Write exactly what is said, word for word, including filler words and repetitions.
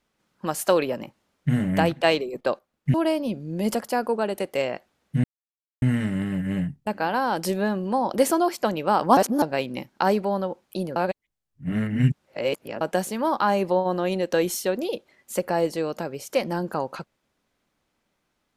まあストーリーやね。うん。大体で言うと。それにめちゃくちゃ憧れてて、うん。うん。うん。うん。だから自分も、で、その人には、ワンがいいねん。相棒の犬が。うん。うん。えいや私も相棒の犬と一緒に世界中を旅して何かをか